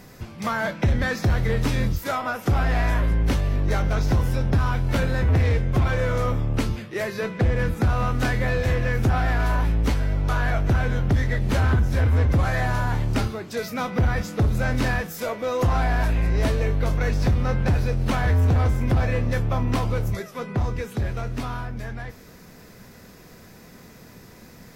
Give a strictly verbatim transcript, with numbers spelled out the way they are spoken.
Maar in mijn chakra dziś sama swoje. Ja doszedł się tak, byle mi boju. Ja się biorę całą mega liczę zoja. Mają alibi, jak dam serce twoje. Захочешь набрать, чтоб занять все былое. Я легко прощу, но даже твоих слез море не помогут смыть с футболки след от маминой.